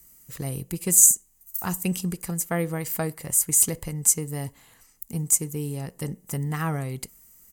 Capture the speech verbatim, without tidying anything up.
because our thinking becomes very, very focused. We slip into the into the uh, the, the narrowed